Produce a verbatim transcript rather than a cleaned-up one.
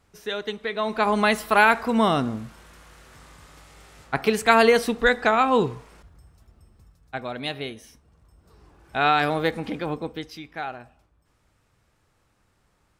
Eu tenho que pegar um carro mais fraco, mano. Aqueles carros ali é super carro. Agora, minha vez. Ah, vamos ver com quem que eu vou competir, cara.